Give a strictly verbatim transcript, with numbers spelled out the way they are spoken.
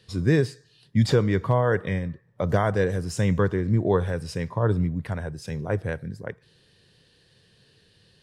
So this, you tell me a card and a guy that has the same birthday as me or has the same card as me, we kind of have the same life path. And it's like,